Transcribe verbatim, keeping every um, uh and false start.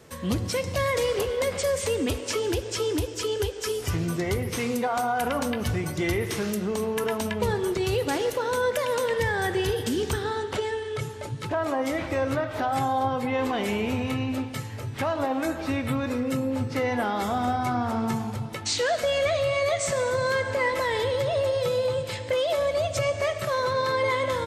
ముచ్చటాడి నిన్ను చూసి మెచ్చి మెచ్చి మెచ్చి మెచ్చి సిందే సింగారం సిగ్గే సింధూరం పొందే వైభోగం నాదే ఈ భాగ్యం కలయికల కావ్యమై కలలు చిగురించెనా